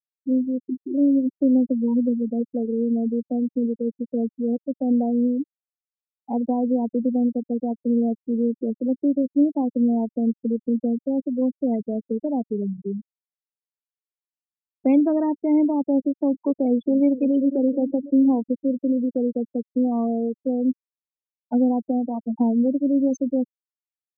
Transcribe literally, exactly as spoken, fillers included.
जी, जी, पिछले हफ्ते में तो बहुत ज़बरदस्त लग रही है, मैं डिफेंस के लिए कोशिश करती है पसंद आई हूँ। अब गाँव देहाती डिपेंड करता है कि आपको ये अच्छी चीज़ कैसी लगती है, तो इसलिए ताकि मैं आप फ्रेंड्स के लिए पूछ सकते हैं, ऐसे बहुत से ऐसे ऐसे आती रहती है। फ्रेंड्स अगर आप चाहें तो आप ऐसे शौक को कैजुअल वेयर के लिए भी कैरी कर सकती हैं, ऑफ़िस वेयर के लिए भी कैरी कर सकती हैं और फ्रेंड्स अगर आप चाहें तो आप होम वेयर के लिए भी ऐसे ड्रेस